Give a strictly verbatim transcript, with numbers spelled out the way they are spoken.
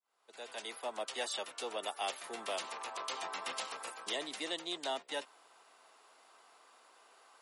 Kanefa mampiasa fitaovana ary fomba. Ny any ivelany na